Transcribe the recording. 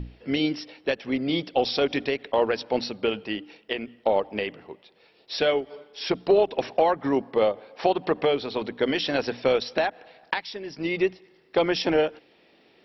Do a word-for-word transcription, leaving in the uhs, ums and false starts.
means that we need also to take our responsibility in our neighbourhood. So support of our group uh, for the proposals of the Commission as a first step. Action is needed, Commissioner.